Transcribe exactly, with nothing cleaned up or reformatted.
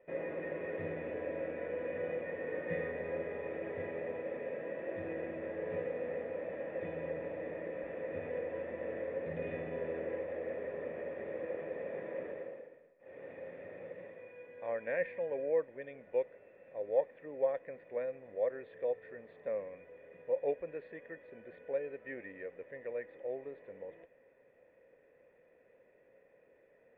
Our national award-winning book, A Walk Through Watkins Glen, Water Sculpture in Stone, will open the secrets and display the beauty of the Finger Lakes' oldest and most